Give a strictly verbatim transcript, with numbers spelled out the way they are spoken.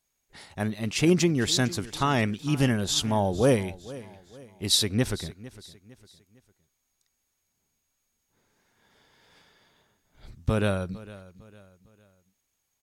And, and changing your sense of time, even in a small way, is significant. But uh,